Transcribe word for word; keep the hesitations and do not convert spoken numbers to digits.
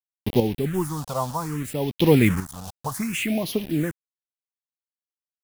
cu autobuzul, tramvaiul sau troleibuzul. Vor fi și măsuri